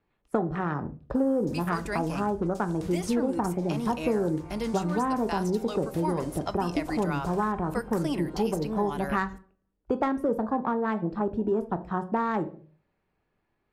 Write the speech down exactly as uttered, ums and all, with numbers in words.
ส่งผ่านคลื่นนะคะไปให้คุณผู้ฟังในพื้นที่ได้ฟังกันอย่างชัดเจนหวังว่ารายการนี้จะเกิดประโยชน์กับเราทุกคนเพราะว่าเราทุกคนคือผู้บริโภคนะคะติดตามสื่อสังคมออนไลน์ของไทย พี บี เอส Podcast ได้